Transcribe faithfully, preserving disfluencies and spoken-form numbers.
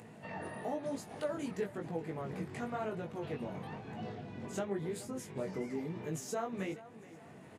Almost thirty different Pokemon could come out of the Pokeball. Some were useless, like Goldeen, and some made